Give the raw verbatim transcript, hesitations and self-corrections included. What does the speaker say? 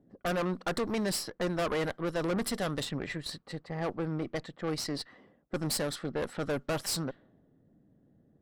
and um, I don't mean this in that way, with a limited ambition, which was to, to help women make better choices for themselves, for their, for their births and